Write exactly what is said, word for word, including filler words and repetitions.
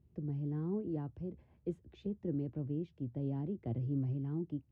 तो महिलाओं या फिर इस क्षेत्र में प्रवेश की तैयारी कर रही महिलाओं की